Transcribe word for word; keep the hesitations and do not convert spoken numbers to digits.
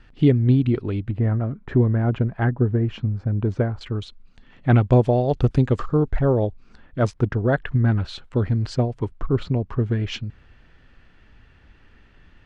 He immediately began to imagine aggravations and disasters, and above all to think of her peril as the direct menace for himself of personal privation.